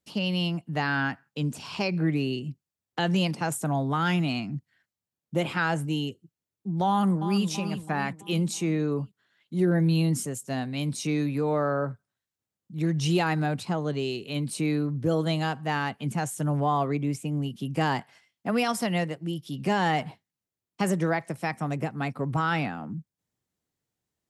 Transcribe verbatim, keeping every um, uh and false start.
maintaining that integrity of the intestinal lining that has the long-reaching long, long, effect long, long, into long. your immune system, into your your G I motility, into building up that intestinal wall, reducing leaky gut. And we also know that leaky gut has a direct effect on the gut microbiome.